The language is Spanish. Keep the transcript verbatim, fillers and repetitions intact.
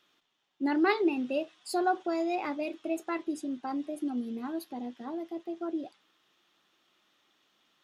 Normalmente, solo puede haber tres participantes nominados para cada categoría.